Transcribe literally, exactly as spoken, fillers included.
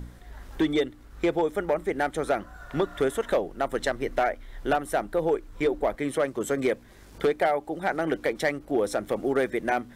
Tuy nhiên, Hiệp hội Phân bón Việt Nam cho rằng mức thuế xuất khẩu năm phần trăm hiện tại làm giảm cơ hội, hiệu quả kinh doanh của doanh nghiệp. Thuế cao cũng hạ năng lực cạnh tranh của sản phẩm ure Việt Nam